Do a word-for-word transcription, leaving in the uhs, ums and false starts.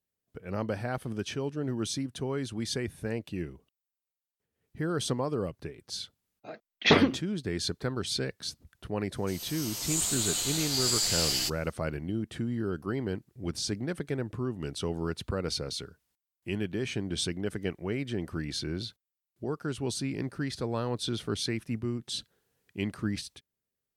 And on behalf of the children who receive toys, we say thank you. Here are some other updates. On Tuesday, September sixth, twenty twenty-two, Teamsters at Indian River County ratified a new two-year agreement with significant improvements over its predecessor. In addition to significant wage increases, workers will see increased allowances for safety boots, increased